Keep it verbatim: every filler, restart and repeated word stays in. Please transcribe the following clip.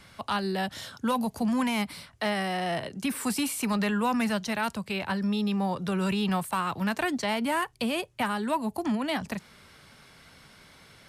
al luogo comune eh, diffusissimo dell'uomo esagerato che al minimo dolorino fa una tragedia, e al luogo comune altrettanto